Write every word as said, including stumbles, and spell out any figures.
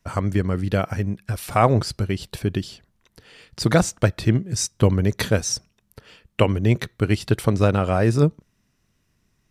haben wir mal wieder einen Erfahrungsbericht für dich. Zu Gast bei Tim ist Dominik Kress. Dominik berichtet von seiner Reise